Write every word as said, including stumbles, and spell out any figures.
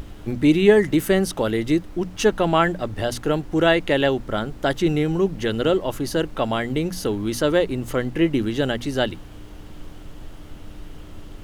Imperial defence कॉलेजींत उच्च command अभ्यासक्रम पुराय केल्या उपरांत ताची नेमणूक जनरल ऑफिसर कमांडिंग सव्वीसव्या इन्फंट्री डिव्हिजनाची जाली.